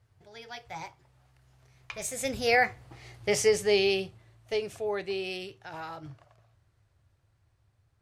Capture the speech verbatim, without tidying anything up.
Like that. This is in here. This is the thing for the um,